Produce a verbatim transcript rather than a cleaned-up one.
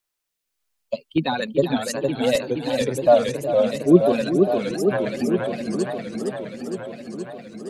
أكيد على الكلمة على الكلمة.